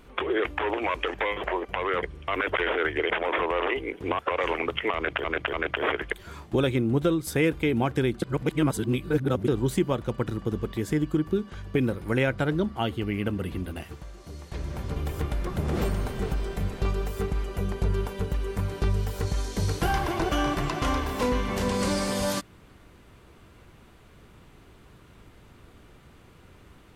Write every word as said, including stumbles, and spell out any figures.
எப்போதும் உலகின் முதல் செயற்கை மாட்டிறைச்சி ருசி பார்க்கப்பட்டிருப்பது பற்றிய செய்திக்குறிப்பு, பின்னர் விளையாட்டரங்கம் ஆகியவை இடம்பெறுகின்றன.